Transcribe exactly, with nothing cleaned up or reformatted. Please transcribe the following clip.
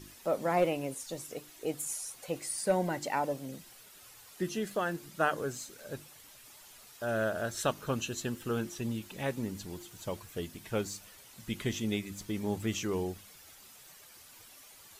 but writing is just, it it's, takes so much out of me. Did you find that was a, a, a subconscious influence in you heading in towards photography because because you needed to be more visual?